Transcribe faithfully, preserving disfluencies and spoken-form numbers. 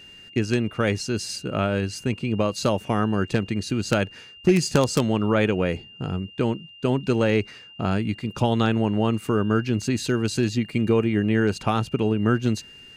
is in crisis, uh, is thinking about self-harm or attempting suicide, please tell someone right away. Um, don't don't delay. Uh, you can call nine one one for emergency services. You can go to your nearest hospital emergency